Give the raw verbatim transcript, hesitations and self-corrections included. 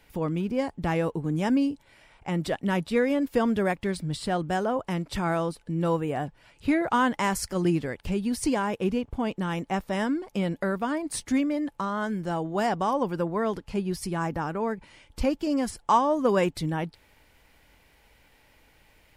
four Media, Dayo Ugunyemi, and Nigerian film directors Michelle Bello and Charles Novia. Here on Ask a Leader at K U C I eighty-eight point nine F M in Irvine, streaming on the web all over the world at K U C I dot org, taking us all the way to Nigeria.